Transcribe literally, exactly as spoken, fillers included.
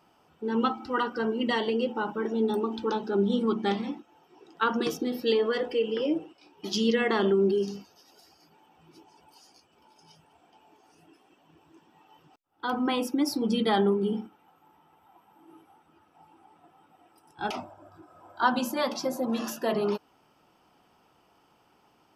नमक थोड़ा कम ही डालेंगे, पापड़ में नमक थोड़ा कम ही होता है। अब मैं इसमें फ्लेवर के लिए जीरा डालूंगी। अब मैं इसमें सूजी डालूंगी। अब अब इसे अच्छे से मिक्स करेंगे।